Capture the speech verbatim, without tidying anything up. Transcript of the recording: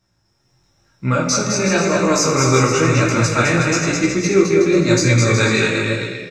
Мы обсудили ряд вопросов разоружения, транспарентности и пути укрепления взаимного доверия.